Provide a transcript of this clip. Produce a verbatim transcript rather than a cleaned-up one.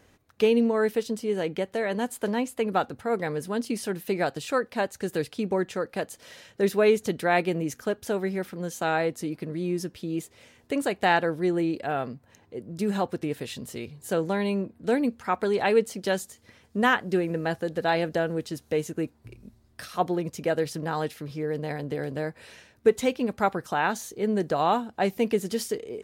gaining more efficiency as I get there. And that's the nice thing about the program is once you sort of figure out the shortcuts, because there's keyboard shortcuts, there's ways to drag in these clips over here from the side so you can reuse a piece. Things like that are really um, do help with the efficiency. So learning learning properly, I would suggest not doing the method that I have done, which is basically cobbling together some knowledge from here and there and there and there. But taking a proper class in the D A W, I think, is just